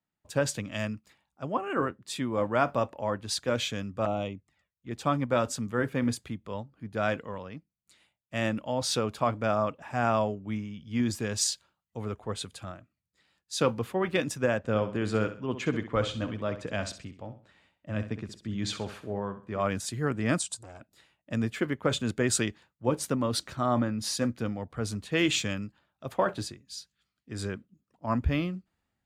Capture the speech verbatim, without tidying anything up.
testing. And I wanted to, to uh, wrap up our discussion by you're talking about some very famous people who died early, and also talk about how we use this over the course of time. So before we get into that, though, there's a little trivia question that we'd like to ask people, and I think it's be useful for the audience to hear the answer to that. And the trivia question is basically, what's the most common symptom or presentation of heart disease? Is it arm pain?